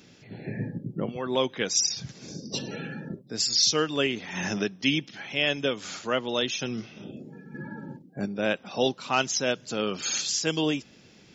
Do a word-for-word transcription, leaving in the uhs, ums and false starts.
No more locusts. This is certainly the deep hand of Revelation, and that whole concept of simile